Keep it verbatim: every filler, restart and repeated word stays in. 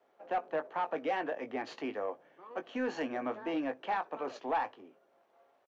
up their propaganda against Tito, accusing him of being a capitalist lackey.